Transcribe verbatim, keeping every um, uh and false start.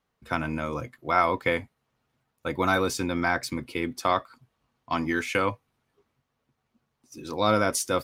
kind of know like, wow, okay. Like when I listen to Max McCabe talk on your show, there's a lot of that stuff